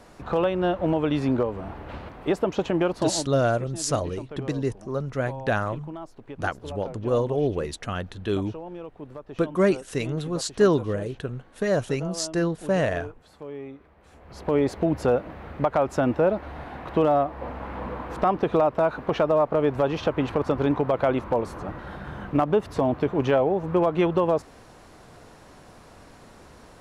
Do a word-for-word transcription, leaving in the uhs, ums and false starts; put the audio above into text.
Kolejne umowy leasingowe. To slur and sully, to belittle and drag down, that was what the world always tried to do. But great things were still great and fair things still fair. W swojej spółce Bakal Center, która w tamtych latach posiadała prawie dwadzieścia pięć procent rynku bakali w Polsce. Nabywcą tych udziałów była giełdowa